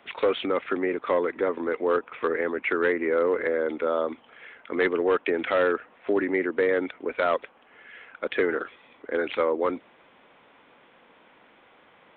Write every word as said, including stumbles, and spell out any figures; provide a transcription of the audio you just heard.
close enough for me to call it government work for amateur radio, and um, I'm able to work the entire forty meter band without a tuner. And it's a one